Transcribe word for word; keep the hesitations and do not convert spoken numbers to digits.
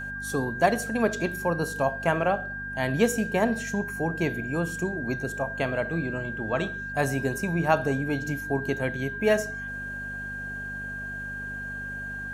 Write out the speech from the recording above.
So that is pretty much it for the stock camera. And yes, you can shoot four K videos too with the stock camera too, you don't need to worry. As you can see, we have the U H D four K thirty F P S